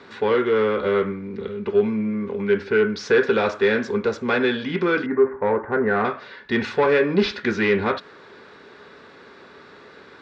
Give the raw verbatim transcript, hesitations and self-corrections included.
Folge ähm, drum um den Film Save the Last Dance und dass meine liebe, liebe Frau Tanja den vorher nicht gesehen hat.